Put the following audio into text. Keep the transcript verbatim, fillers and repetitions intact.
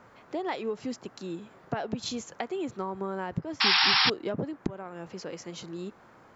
then like it will feel sticky but which is I think is normal lah because you you put you're putting product on your face what essentially